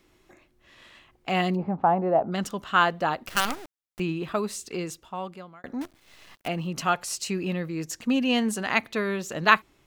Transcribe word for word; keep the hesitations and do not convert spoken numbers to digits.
And you can find it at mental pod dot com. The host is Paul Gilmartin, and he talks to interviews comedians and actors and actors